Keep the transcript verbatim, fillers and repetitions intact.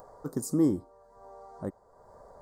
Look, it's me.